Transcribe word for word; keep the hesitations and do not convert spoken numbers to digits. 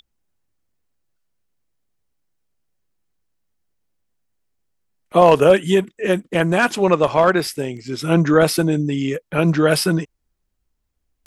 Oh, the you, and and that's one of the hardest things is undressing in the undressing